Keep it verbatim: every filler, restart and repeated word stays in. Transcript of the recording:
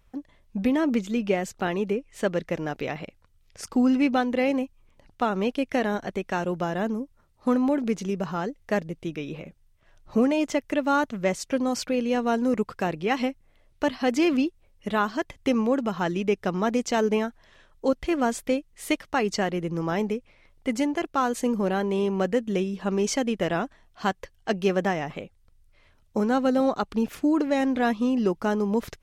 ਬਿਨਾਂ ਬਿਜਲੀ ਗੈਸ ਪਾਣੀ ਦੇ ਸਬਰ ਕਰਨਾ ਪਿਆ ਹੈ। ਸਕੂਲ ਵੀ ਬੰਦ ਰਹੇ ਨੇ, ਭਾਵੇਂ ਕਿ ਘਰਾਂ ਅਤੇ ਕਾਰੋਬਾਰਾਂ ਨੂੰ ਹੁਣ ਮੁੜ ਬਿਜਲੀ ਬਹਾਲ ਕਰ ਦਿੱਤੀ ਗਈ ਹੈ। ਹੁਣ ਇਹ ਚੱਕਰਵਾਤ ਵੈਸਟਰਨ ਆਸਟ੍ਰੇਲੀਆ ਵੱਲ ਨੂੰ ਰੁਖ ਕਰ ਗਿਆ ਹੈ, ਪਰ ਹਜੇ ਵੀ ਰਾਹਤ ਤੇ ਮੁੜ ਬਹਾਲੀ ਦੇ ਕੰਮਾਂ ਦੇ ਚੱਲਦਿਆਂ ਉੱਥੇ ਵਸਦੇ ਸਿੱਖ ਭਾਈਚਾਰੇ ਦੇ ਨੁਮਾਇੰਦੇ ਤੇਜਿੰਦਰਪਾਲ ਸਿੰਘ ਹੋਰਾਂ ਨੇ ਮਦਦ ਲਈ ਹਮੇਸ਼ਾ ਦੀ ਤਰ੍ਹਾਂ ਹੱਥ ਅੱਗੇ ਵਧਾਇਆ ਹੈ। ਉਹਨਾਂ ਵੱਲੋਂ ਆਪਣੀ ਫੂਡ ਵੈਨ ਰਾਹੀਂ ਲੋਕਾਂ ਨੂੰ ਮੁਫਤ